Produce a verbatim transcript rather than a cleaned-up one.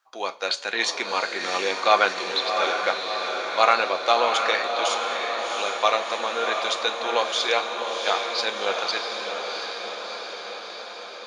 puhua tästä riskimarginaalien kaventumisesta, eli paraneva talouskehitys tulee parantamaan yritysten tuloksia ja sen myötä sitten